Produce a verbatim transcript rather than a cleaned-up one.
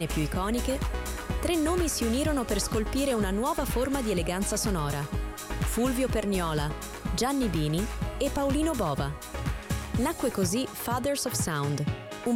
più iconiche, tre nomi si unirono per scolpire una nuova forma di eleganza sonora: Fulvio Perniola, Gianni Bini e Paolino Bova. Nacque così Fathers of Sound,